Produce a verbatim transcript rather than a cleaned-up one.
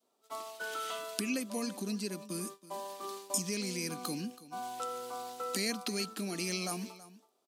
பிள்ளை போல் குறிஞ்சிருப்பு இதழில் இருக்கும் பெயர் துவைக்கும் அடியெல்லாம்